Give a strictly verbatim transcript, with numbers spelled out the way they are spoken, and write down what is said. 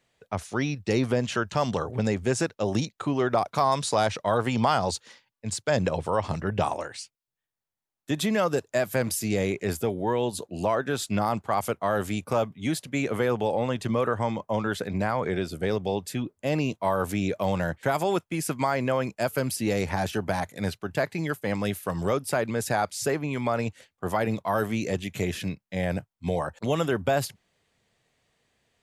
a free Dayventure tumbler when they visit elitecooler.com slash RV miles and spend over one hundred dollars. Did you know that F M C A is the world's largest nonprofit R V club? Used to be available only to motorhome owners, and now it is available to any R V owner. Travel with peace of mind knowing F M C A has your back and is protecting your family from roadside mishaps, saving you money, providing R V education, and more. One of their best